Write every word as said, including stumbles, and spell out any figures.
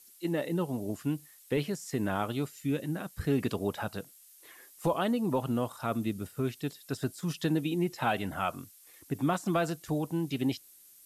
in Erinnerung rufen, welches Szenario für Ende April gedroht hatte. Vor einigen Wochen noch haben wir befürchtet, dass wir Zustände wie in Italien haben, mit massenweise Toten, die wir nicht